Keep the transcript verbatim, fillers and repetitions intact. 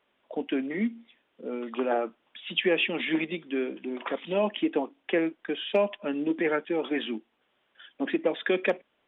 compte tenu euh, de la situation juridique de, de Cap Nord, qui est en quelque sorte un opérateur réseau. Donc c'est parce que Cap